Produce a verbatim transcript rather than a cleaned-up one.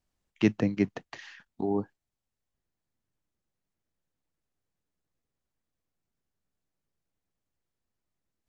جدا جدا. و...